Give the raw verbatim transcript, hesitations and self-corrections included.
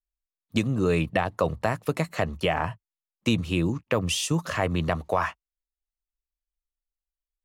những người đã cộng tác với các hành giả tìm hiểu trong suốt hai mươi năm qua.